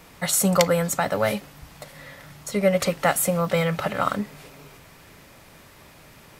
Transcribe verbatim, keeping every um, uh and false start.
are single bands, by the way. So you're going to take that single band and put it on.